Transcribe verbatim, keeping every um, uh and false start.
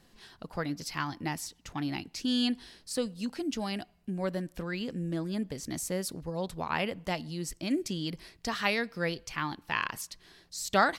according to Talent Nest twenty nineteen. So you can join more than three million businesses worldwide that use Indeed to hire great talent fast. Start